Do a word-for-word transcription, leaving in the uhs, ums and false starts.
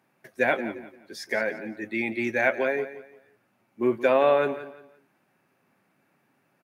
that and just got into D and D that way. Moved on.